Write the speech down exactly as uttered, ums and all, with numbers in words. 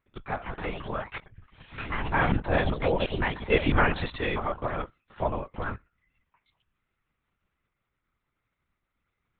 That's the thing, work. And um, of course, if he manages to, I've got a follow-up plan.